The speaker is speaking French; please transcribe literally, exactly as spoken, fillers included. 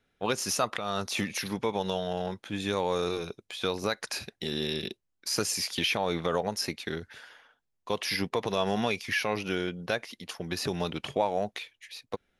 En vrai, c'est simple, hein. Tu, tu joues pas pendant plusieurs, euh, plusieurs actes. Et ça, c'est ce qui est chiant avec Valorant, c'est que quand tu joues pas pendant un moment et que tu changes de d'acte, ils te font baisser au moins de trois ranks. Tu sais pas.